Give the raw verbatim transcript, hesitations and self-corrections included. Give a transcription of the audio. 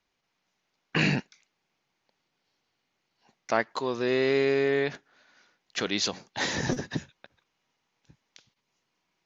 Taco de chorizo.